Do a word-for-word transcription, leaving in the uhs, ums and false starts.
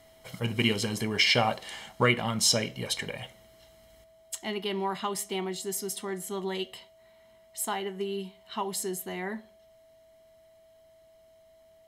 or the videos as they were shot right on site yesterday. And again, more house damage. This was towards the lake side of the houses there.